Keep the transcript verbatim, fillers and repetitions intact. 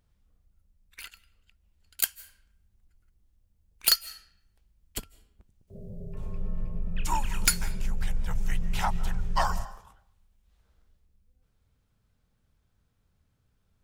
Do you think you can defeat Captain Earth?